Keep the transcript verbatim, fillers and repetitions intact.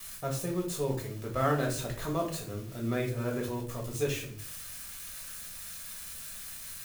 As they were talking, the Baroness had come up to them and made her little proposition.